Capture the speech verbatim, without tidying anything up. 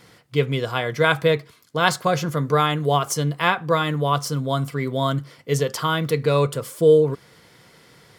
give me the higher draft pick. Last question from Brian Watson, at Brian Watson one three one. Is it time to go to full